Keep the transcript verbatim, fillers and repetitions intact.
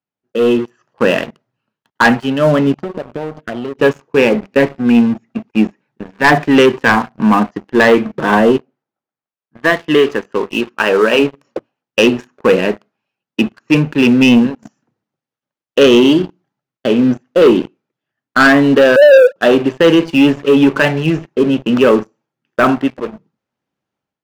A squared. And you know, when you talk about a letter squared, that means it is that letter multiplied by that letter. So if I write A squared, it simply means A times A. And uh, I decided to use A. You can use anything else. Some people